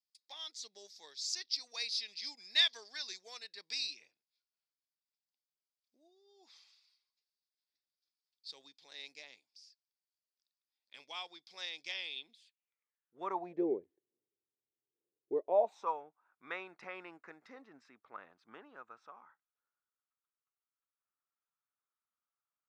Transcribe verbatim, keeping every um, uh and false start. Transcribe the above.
responsible for situations you never really wanted to be in. Ooh. So we playing games. And while we playing games, what are we doing? We're also maintaining contingency plans. Many of us are.